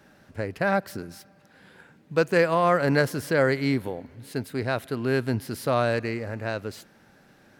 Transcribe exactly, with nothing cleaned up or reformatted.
pay taxes. But they are a necessary evil, since we have to live in society and have a